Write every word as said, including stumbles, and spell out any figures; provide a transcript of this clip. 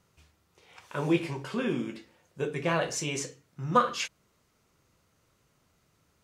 And we conclude that the galaxy is much